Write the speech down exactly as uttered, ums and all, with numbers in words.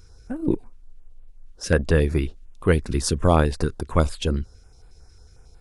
"Oh," said Davy, greatly surprised at the question.